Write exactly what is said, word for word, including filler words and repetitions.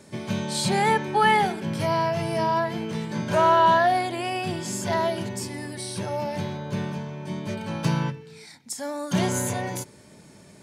Ship will carry our bodies safe to shore. Don't listen to